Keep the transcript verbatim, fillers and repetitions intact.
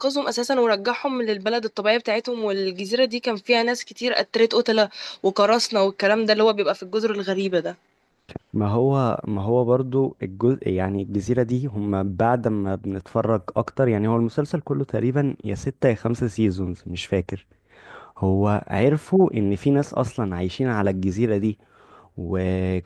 أنقذهم أساسًا ورجّعهم للبلد الطبيعية بتاعتهم، والجزيرة دي كان فيها ناس كتير قتّلت قُتلا وقراصنة والكلام ده اللي هو بيبقى في الجزر الغريبة ده. ما هو ما هو برضو الجزء، يعني الجزيرة دي هم بعد ما بنتفرج اكتر، يعني هو المسلسل كله تقريبا يا ستة يا خمسة سيزونز مش فاكر. هو عرفوا ان في ناس اصلا عايشين على الجزيرة دي، و...